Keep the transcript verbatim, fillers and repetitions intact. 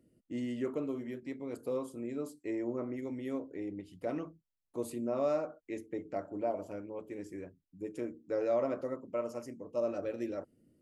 Y yo cuando viví un tiempo en Estados Unidos, eh, un amigo mío eh, mexicano cocinaba espectacular, o sea, no tienes idea. De hecho, de ahora me toca comprar la salsa importada, la verde y la